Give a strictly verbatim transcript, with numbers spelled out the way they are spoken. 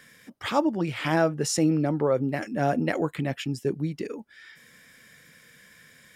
probably have the same number of net, uh, network connections that we do.